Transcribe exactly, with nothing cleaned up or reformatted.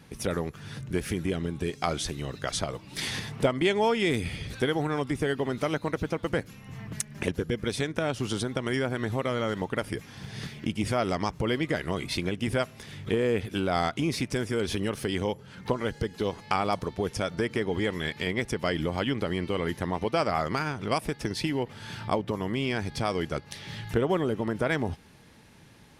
Registraron definitivamente al señor Casado. También hoy eh, tenemos una noticia que comentarles con respecto al P P. El P P presenta sus sesenta medidas de mejora de la democracia. Y quizás la más polémica, y no, y sin él quizás, es la insistencia del señor Feijóo con respecto a la propuesta de que gobierne en este país los ayuntamientos de la lista más votada. Además, lo hace extensivo, autonomías, Estado y tal. Pero bueno, le comentaremos